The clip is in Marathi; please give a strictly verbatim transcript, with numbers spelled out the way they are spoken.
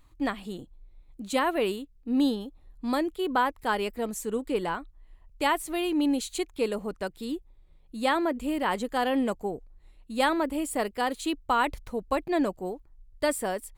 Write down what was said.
नाही. ज्यावेळी मी मन की बात कार्यक्रम सुरू केला, त्याचवेळी मी निश्चित केलं होतं की, यामध्ये राजकारण नको, यामध्ये सरकारची पाठ थोपटणं नको, तसंच